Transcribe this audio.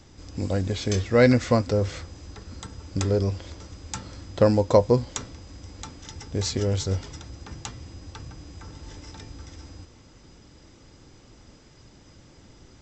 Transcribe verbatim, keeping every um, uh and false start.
like this is right in front of the little thermocouple. This here is the